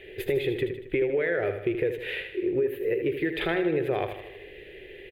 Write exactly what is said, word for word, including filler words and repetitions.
distinction to be aware of, because with if your timing is off,